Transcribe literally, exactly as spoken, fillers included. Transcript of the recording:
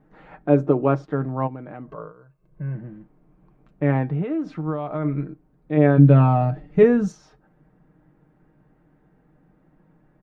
as the Western Roman Emperor. Mm-hmm. And his run, and uh, his